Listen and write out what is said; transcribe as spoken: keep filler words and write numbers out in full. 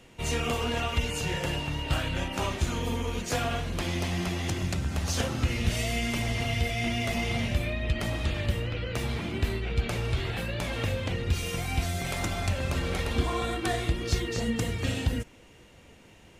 救了一切，还能靠主站立胜利。我们真正的